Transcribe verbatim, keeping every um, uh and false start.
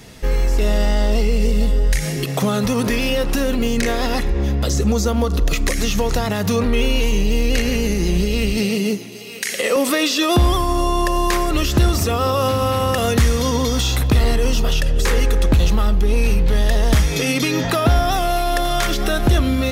E quando o dia terminar, fazemos amor, depois podes voltar a dormir. Eu vejo nos teus olhos que queres mais, eu sei que tu queres my baby. Baby, encosta-te a mim.